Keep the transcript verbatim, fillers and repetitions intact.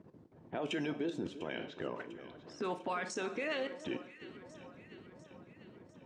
How's your new business plans going? So far, so good. Did